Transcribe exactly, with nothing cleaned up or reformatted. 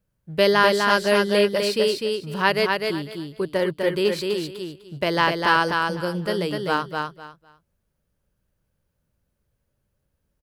ꯕꯦꯂꯥꯁꯥꯒꯔ ꯂꯦꯛ ꯑꯁꯤ ꯚꯥꯔꯠꯀꯤ ꯎꯠꯇꯔ ꯄ꯭ꯔꯗꯦꯁꯀꯤ ꯕꯦꯂꯥꯇꯥꯜ ꯈꯨꯡꯒꯪꯗ ꯂꯩꯕ